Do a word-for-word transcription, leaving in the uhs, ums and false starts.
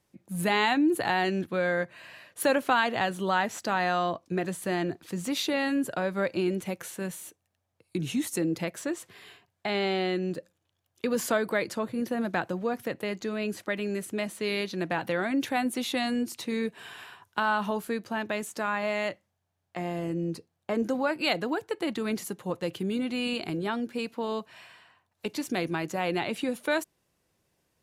exams and were certified as lifestyle medicine physicians over in Texas, in Houston, Texas. And it was so great talking to them about the work that they're doing, spreading this message, and about their own transitions to a whole food plant-based diet, and and the work, yeah, the work that they're doing to support their community and young people. It just made my day. Now, if you're first